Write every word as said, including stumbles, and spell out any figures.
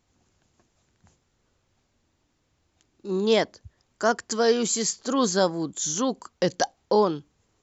нет как твою сестру зовут жук это он